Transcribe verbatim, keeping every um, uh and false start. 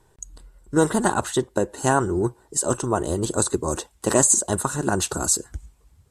Nur ein kleiner Abschnitt bei Pärnu ist autobahnähnlich ausgebaut, der Rest ist einfache Landstraße.